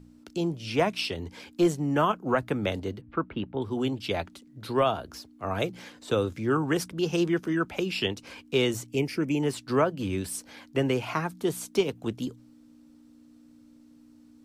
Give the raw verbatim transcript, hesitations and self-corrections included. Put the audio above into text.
injection is not recommended for people who inject drugs, all right? So if your risk behavior for your patient is intravenous drug use, then they have to stick with the